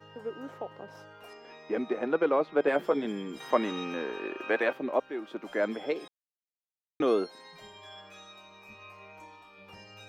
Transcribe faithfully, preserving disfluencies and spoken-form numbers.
du vil udfordres? Jamen, det handler vel også, hvad det er for en, for en, øh, hvad det er for en oplevelse, du gerne vil have. Noget